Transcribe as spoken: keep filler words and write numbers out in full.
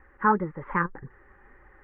How does this happen?